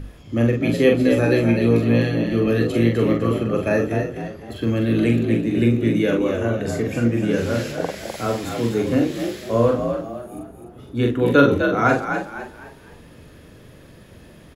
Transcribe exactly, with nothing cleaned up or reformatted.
मैंने पीछे अपने सारे वीडियोस में जो मैंने चिली टोमेटोज पे बताए थे उसमें मैंने लिंक लिंक भी दिया हुआ था, डिस्क्रिप्शन भी दिया था, आप उसको देखें। और ये टोटल आज